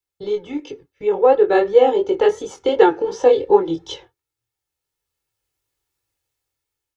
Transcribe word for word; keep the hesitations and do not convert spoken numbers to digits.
Les ducs puis rois de Bavière étaient assistés d'un conseil aulique.